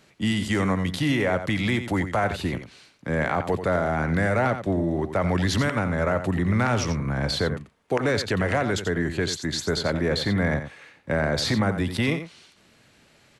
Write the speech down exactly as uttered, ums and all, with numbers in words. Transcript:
η υγειονομική απειλή που υπάρχει ε, από τα νερά, που, τα μολυσμένα νερά που λιμνάζουν σε πολλές και μεγάλες περιοχές της Θεσσαλίας είναι ε, σημαντική.